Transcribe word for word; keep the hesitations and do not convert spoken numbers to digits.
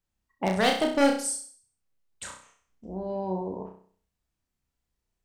I've read the books. Tw- oh,